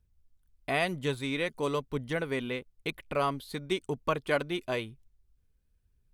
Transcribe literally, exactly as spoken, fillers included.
ਐਨ ਜਜ਼ੀਰੇ ਕੋਲੋਂ ਪੁੱਜਣ ਵੇਲੇ ਇਕ ਟ੍ਰਾਮ ਸਿੱਧੀ ਉਪਰ ਚੜ੍ਹਦੀ ਆਈ.